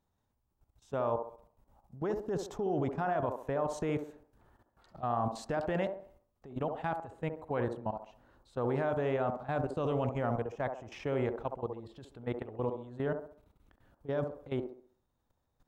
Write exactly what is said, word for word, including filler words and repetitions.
So with this tool, we kind of have a fail-safe um, step in it that you don't have to think quite as much. So we have a, um, I have this other one here. I'm going to actually show you a couple of these just to make it a little easier. We have a